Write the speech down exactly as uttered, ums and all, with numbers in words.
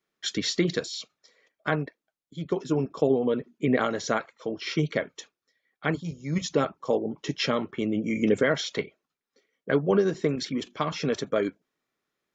status. And he got his own column in Anasac called Shakeout. And he used that column to champion the new university. Now, one of the things he was passionate about